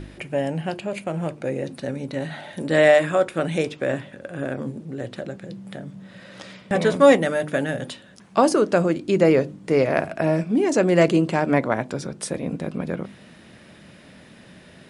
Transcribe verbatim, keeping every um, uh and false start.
Drwen hat hot van hot böjet mide. De hot van hétbe um, letelepedtem. Hát az majdnem ötvenöt. Azóta, hogy idejöttél, mi az, ami leginkább megváltozott szerinted Magyarországon?